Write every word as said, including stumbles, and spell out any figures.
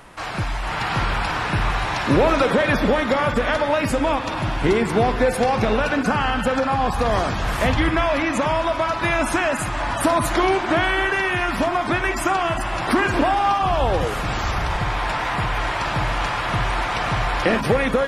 One of the greatest point guards to ever lace him up. He's walked this walk eleven times as an all-star. And you know he's all about the assists. So Scoop, there it is from the Phoenix Suns, Chris Paul. In twenty thirteen.